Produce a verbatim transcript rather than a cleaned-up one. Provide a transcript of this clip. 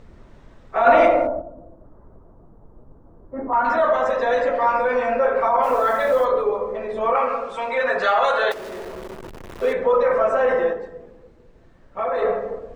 અને એ પાંજરા પાસે જાય છે, પાંજરાની અંદર ખાવાનું રાખેલું હતું, એની સોરમ સૂંઘીને જવા જાય છે તો એ પોતે ફસાઈ જાય છે. હવે